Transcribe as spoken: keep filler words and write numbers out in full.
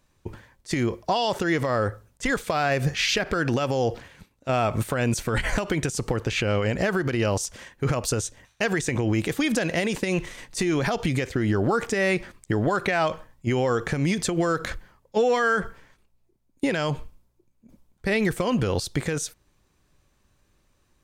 to all three of our tier five shepherd level uh, friends for helping to support the show, and everybody else who helps us every single week. If we've done anything to help you get through your workday, your workout, your commute to work, or, you know, paying your phone bills, because